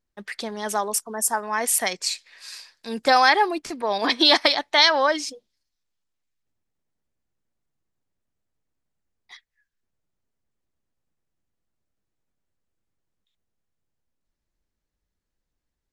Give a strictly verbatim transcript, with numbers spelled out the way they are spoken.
porque minhas aulas começavam às sete. Então era muito bom. E aí até hoje.